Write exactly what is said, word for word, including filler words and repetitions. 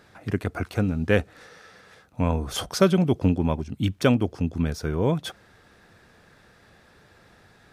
이렇게 밝혔는데 어, 속사정도 궁금하고 좀 입장도 궁금해서요.